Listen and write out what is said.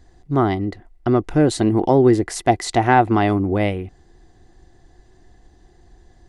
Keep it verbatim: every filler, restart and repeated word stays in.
Mind, I'm a person who always expects to have my own way.